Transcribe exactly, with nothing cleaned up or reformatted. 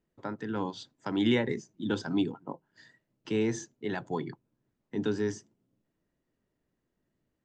importante los familiares y los amigos, ¿no? Que es el apoyo. Entonces,